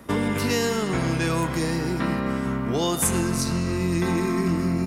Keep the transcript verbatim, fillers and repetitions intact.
冬天留给我自己。